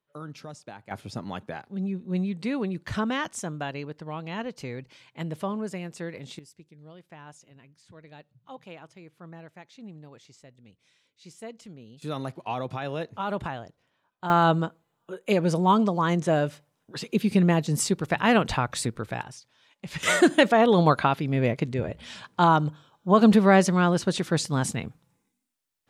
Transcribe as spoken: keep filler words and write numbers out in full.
earn trust back after something like that. When you when you do, when you come at somebody with the wrong attitude, and the phone was answered, and she was speaking really fast, and I swear to God, okay, I'll tell you, for a matter of fact, she didn't even know what she said to me. She said to me... She's on like autopilot? Autopilot. Um, it was along the lines of, if you can imagine super fast. I don't talk super fast. If, if I had a little more coffee, maybe I could do it. Um, welcome to Verizon Wireless. What's your first and last name?